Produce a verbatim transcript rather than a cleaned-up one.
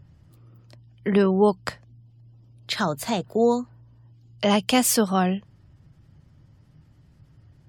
Le wok 炒菜锅 La casserole